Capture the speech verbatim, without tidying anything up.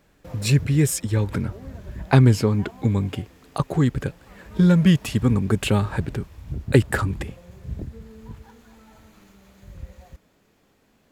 G P S ꯌꯥꯎꯗꯅ Amazon ꯎꯃꯪꯒꯤ ꯑꯀꯣꯏꯕꯗ ꯂꯝꯕꯤ ꯊꯤꯕ ꯉꯝꯒꯗ꯭ꯔꯥ ꯍꯥꯏꯕꯗꯨ ꯑꯩ ꯈꯪꯗꯦ꯫